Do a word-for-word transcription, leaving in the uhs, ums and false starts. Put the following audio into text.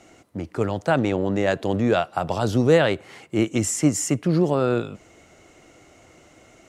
Mais Koh Lanta, mais on est attendu à, à bras ouverts et, et, et c'est toujours... Euh...